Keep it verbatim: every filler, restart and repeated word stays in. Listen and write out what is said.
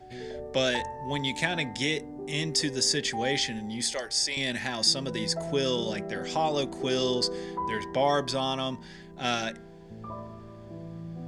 But when you kind of get into the situation and you start seeing how some of these quill, like they're hollow quills, there's barbs on them, uh,